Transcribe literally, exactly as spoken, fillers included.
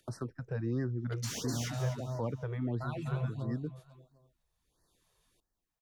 Santa Catarina, Rio Grande do Sul, se quiser por fora também, mais um dia da vida.